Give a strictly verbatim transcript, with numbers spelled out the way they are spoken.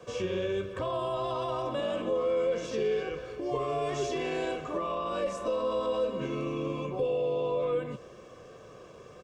Worship, come and worship, worship Christ the newborn.